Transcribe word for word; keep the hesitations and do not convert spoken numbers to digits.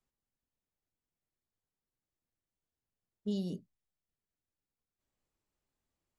Y